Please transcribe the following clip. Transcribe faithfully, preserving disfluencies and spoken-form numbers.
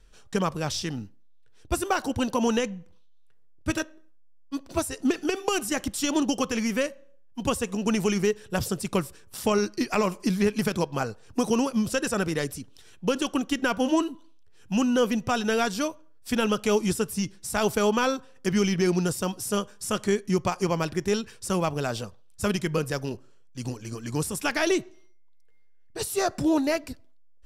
que m'a raché. Parce que je ne comprends pas comment nèg peut-être même bandit qui tue moun côté rivé, je pense que au niveau rivé, l'a senti folle alors il fait trop mal. Moi connais c'est ça dans pays d'Haïti. Bandit qu'on kidnappe moun, moun nan vinn parler dans radio, finalement que yo senti ça ou fait au mal et puis yo libère moun sans sans sans que yo pas yo pas maltraiter, sans ou pas prendre l'argent. Ça veut dire que bandit a gon li gon li gon sens la kali. Monsieur pour nèg